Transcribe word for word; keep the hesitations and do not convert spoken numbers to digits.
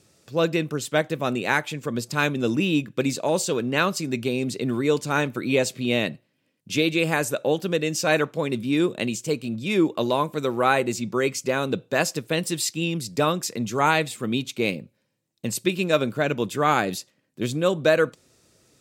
plugged-in perspective on the action from his time in the league, but he's also announcing the games in real time for E S P N. J J has the ultimate insider point of view, and he's taking you along for the ride as he breaks down the best defensive schemes, dunks, and drives from each game. And speaking of incredible drives, there's no better